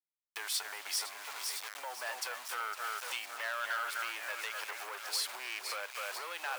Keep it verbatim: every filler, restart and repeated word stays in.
There's some, maybe some momentum for the Mariners being that they could avoid the sweep, but really not